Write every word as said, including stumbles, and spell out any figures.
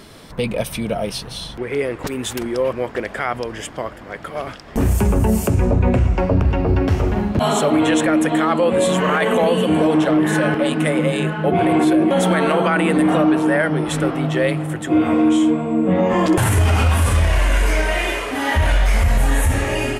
Big F you to ISIS. We're here in Queens, New York. I'm walking to Cabo, just parked my car. So we just got to Cabo. This is what I call the blowjob set, A K A opening set. It's when nobody in the club is there, but you still D J for two hours.